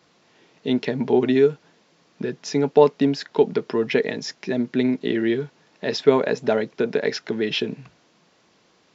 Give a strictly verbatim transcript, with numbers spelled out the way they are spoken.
in Cambodia the Singapore team scoped the project and sampling area as well as directed the excavation